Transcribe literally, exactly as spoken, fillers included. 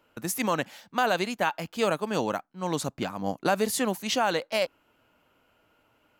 testimone, ma la verità è che ora come ora non lo sappiamo. La versione ufficiale è